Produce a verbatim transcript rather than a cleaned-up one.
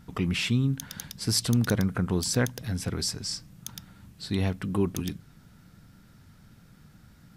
local machine, system, current control set, and services. So you have to go to